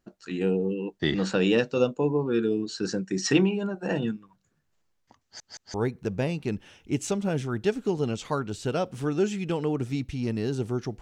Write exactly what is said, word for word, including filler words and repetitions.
Yo Sí. no sabía esto tampoco, pero sesenta y seis millones de años, ¿no? Break the bank, and it's sometimes very difficult and it's hard to set up. For those of you who don't know what a V P N is, a virtual